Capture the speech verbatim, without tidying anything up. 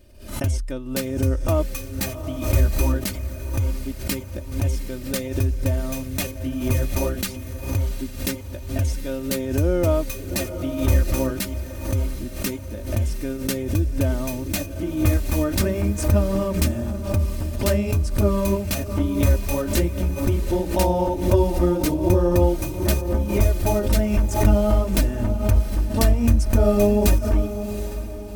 Escalator up at the airport. We take the escalator down at the airport. We take the escalator up at the airport. We take the escalator down at the airport. Planes come and planes go at the airport, taking people all over the world. At the airport, planes come and planes go at the